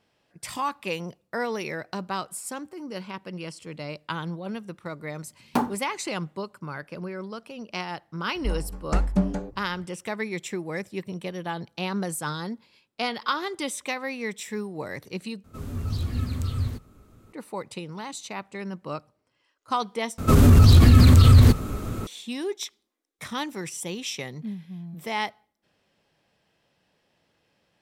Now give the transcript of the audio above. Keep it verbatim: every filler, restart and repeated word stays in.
talking earlier about something that happened yesterday on one of the programs. It was actually on Bookmark, and we were looking at my newest book, um, Discover Your True Worth. You can get it on Amazon. And on Discover Your True Worth, if you... chapter fourteen, last chapter in the book, called Destiny. Huge conversation mm-hmm. that